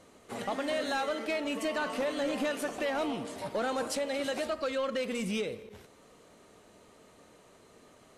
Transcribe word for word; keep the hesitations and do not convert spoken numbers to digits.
अपने लेवल के नीचे का खेल नहीं खेल सकते हम, और हम अच्छे नहीं लगे तो कोई और देख लीजिए।